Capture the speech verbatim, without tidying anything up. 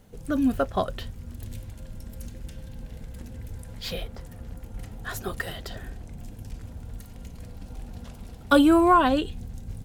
them with a pod. Shit. That's not good. Are you alright?